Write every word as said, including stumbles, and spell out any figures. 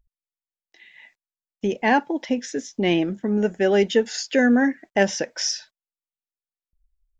The apple takes its name from the village of Sturmer, Essex.